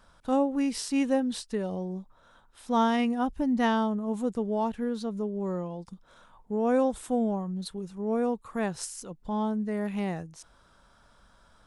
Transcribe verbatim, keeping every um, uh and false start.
Oh, we see them still, flying up and down over the waters of the world, royal forms with royal crests upon their heads.